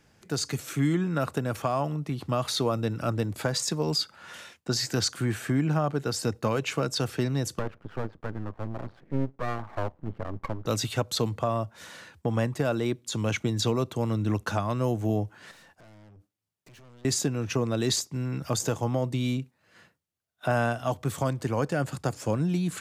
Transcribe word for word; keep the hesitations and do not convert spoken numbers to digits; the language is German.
Das Gefühl nach den Erfahrungen, die ich mache, so an den, an den Festivals, dass ich das Gefühl habe, dass der Deutschschweizer Film jetzt beispielsweise bei den Romas überhaupt nicht ankommt. Also ich habe so ein paar Momente erlebt, zum Beispiel in Solothurn und Locarno, wo äh, die Journalistinnen und Journalisten aus der Romandie, äh, auch befreundete Leute einfach davonliefen